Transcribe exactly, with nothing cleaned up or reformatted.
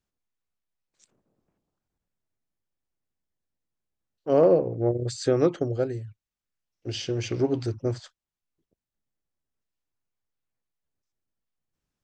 اه، ما صيانتهم غالية، مش مش الروبوت ذات نفسه.